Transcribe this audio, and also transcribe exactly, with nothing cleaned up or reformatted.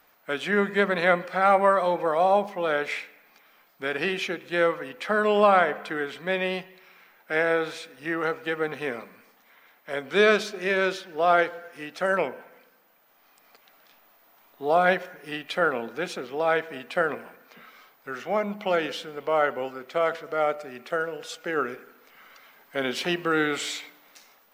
as you have given him power over all flesh, that he should give eternal life to as many as you have given him. And this is life eternal. Life eternal. This is life eternal. There's one place in the Bible that talks about the eternal spirit, and it's Hebrews